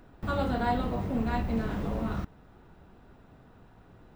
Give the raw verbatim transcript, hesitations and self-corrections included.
ถ้าเราจะได้เราก็คงได้ไปนานแล้วอะ